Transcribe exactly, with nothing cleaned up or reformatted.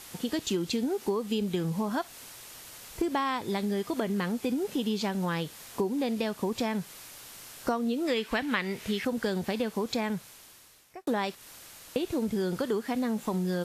khi có triệu chứng của viêm đường hô hấp. Thứ ba là người có bệnh mãn tính khi đi ra ngoài cũng nên đeo khẩu trang. Còn những người khỏe mạnh thì không cần phải đeo khẩu trang. Các loại ấy thông thường có đủ khả năng phòng ngừa